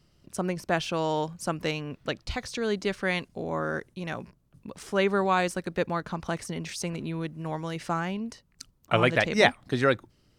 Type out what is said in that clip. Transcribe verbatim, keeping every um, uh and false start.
something special, something like texturally different, or, you know, flavor wise, like a bit more complex and interesting that you would normally find. I like that. Table. Yeah. Cause you're like,